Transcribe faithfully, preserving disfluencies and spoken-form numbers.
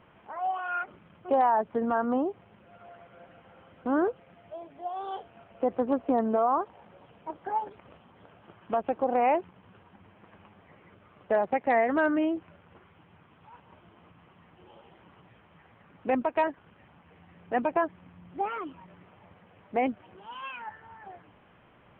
Hola. ¿Qué haces, mami? ¿Mm? ¿Qué estás haciendo? ¿Vas a correr? ¿Te vas a caer, mami? Ven para acá. Ven para acá. Ven. Ven.